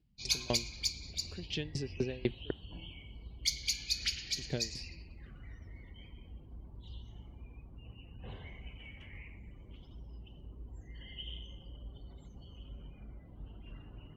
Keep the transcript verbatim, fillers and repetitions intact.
among Christians, this is a because